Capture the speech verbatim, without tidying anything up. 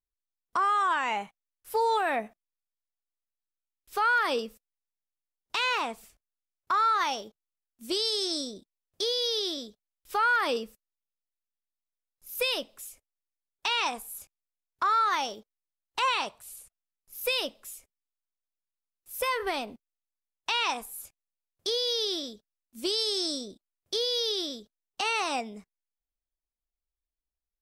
R. Four. Five. F. I. V. E. Five. Six. S. I. X. Six. Seven. S. E. V. E. N.